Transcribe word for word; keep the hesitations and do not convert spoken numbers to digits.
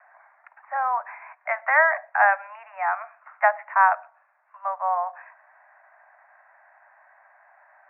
So, is there a medium, desktop, mobile...